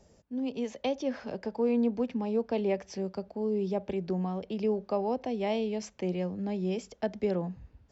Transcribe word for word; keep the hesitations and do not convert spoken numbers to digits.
Ну, из этих какую-нибудь мою коллекцию, какую я придумал, или у кого-то я ее стырил, но есть, отберу.